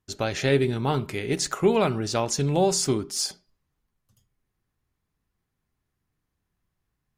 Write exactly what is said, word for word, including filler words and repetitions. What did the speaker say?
by shaving a monkey, it's cruel and results in lawsuits.